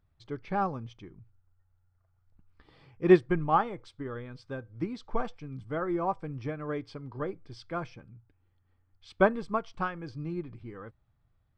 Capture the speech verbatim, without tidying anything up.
or challenged you. It has been my experience that these questions very often generate some great discussion. Spend as much time as needed here.